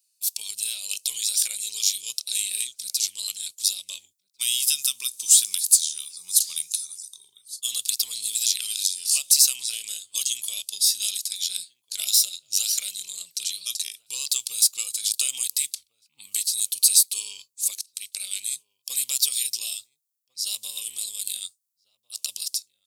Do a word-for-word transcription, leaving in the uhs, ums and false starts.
v pohode, ale to mi zachránilo život aj jej, pretože mala nejakú zábavu. A jí ten tablet pouštět nechci, že jo? To je moc malinká na takovou věc. Ona pritom ani nevydrží. nevydrží Chlapci samozrejme hodinku a pol si dali, takže krása, zachránilo nám to život. Okay. Bolo to úplne skvelé, takže to je môj tip, byť na tú cestu fakt pripravený. Plný baťoh jedla, zábava vymaľovania a tablet.